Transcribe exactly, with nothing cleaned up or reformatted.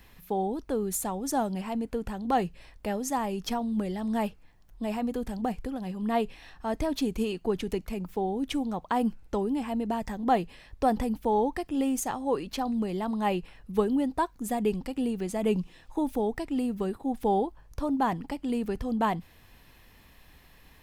phố từ sáu giờ ngày hai mươi tư tháng bảy, kéo dài trong mười lăm ngày. Ngày hai mươi tư tháng bảy, tức là ngày hôm nay, à, theo chỉ thị của Chủ tịch thành phố Chu Ngọc Anh, tối ngày hai mươi ba tháng bảy, toàn thành phố cách ly xã hội trong mười lăm ngày với nguyên tắc gia đình cách ly với gia đình, khu phố cách ly với khu phố, thôn bản cách ly với thôn bản.